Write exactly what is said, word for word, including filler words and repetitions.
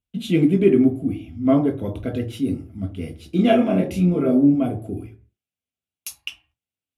chieng' dhi bedo mokwe maonge koth kata chieng' makech. Inyalo mana ting'o raum mar koyo.